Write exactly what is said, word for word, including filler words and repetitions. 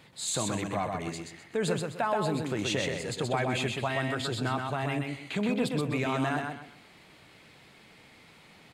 So, so many, many properties. properties. There's, There's a, a thousand, thousand cliches, cliches as to why we should plan versus not planning. Can we just move beyond that?